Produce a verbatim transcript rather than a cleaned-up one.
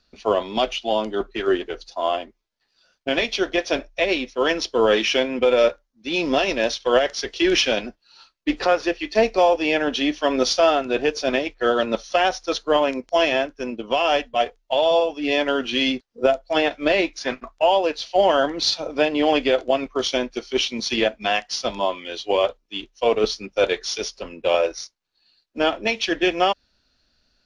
for a much longer period of time. Now, nature gets an A for inspiration, but a D minus for execution, because if you take all the energy from the sun that hits an acre and the fastest growing plant and divide by all the energy that plant makes in all its forms, then you only get one percent efficiency at maximum is what the photosynthetic system does. Now, nature did not